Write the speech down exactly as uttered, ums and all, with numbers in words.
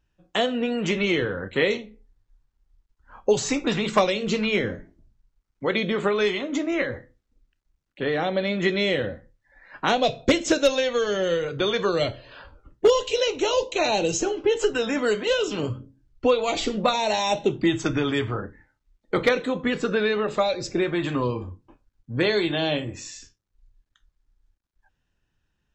an engineer, ok? Ou simplesmente fala engineer. What do you do for a living? Engineer. Ok, I'm an engineer. I'm a pizza deliverer. deliverer. Pô, que legal, cara. Você é um pizza deliverer mesmo? Pô, eu acho um barato pizza deliverer. Eu quero que o pizza deliverer fale, escreva aí de novo. Very nice.